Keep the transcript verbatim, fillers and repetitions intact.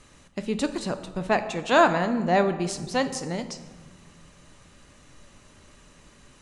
If you took it up to perfect your German, there would be some sense in it.